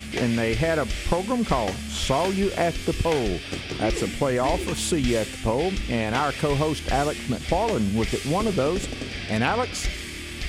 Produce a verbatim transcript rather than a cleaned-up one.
and they had a program called Saw You at the Pole. That's a play off of See You at the Pole, and our co-host Alex McFarland was at one of those. And Alex,